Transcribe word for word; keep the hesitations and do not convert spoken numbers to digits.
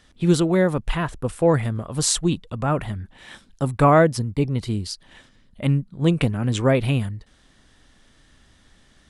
He was aware of a path before him, of a suite about him, of guards and dignities, and Lincoln on his right hand.